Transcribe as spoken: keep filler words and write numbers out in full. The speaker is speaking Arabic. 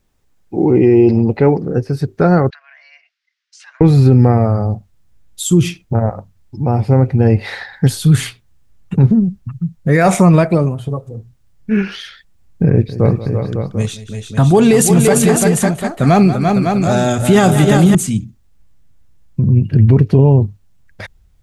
والمكون الأساسي بتاعها يعتبر رز مع السوشي. مع مع سمك ني. السوشي. هي اصلا الاكله المشهوره بتاعتنا. ايش طبعا طبعا. ماشي ماشي. طب قول لي اسم فاكهه. تمام تمام. آه فيها فيتامين سي. البرتقال.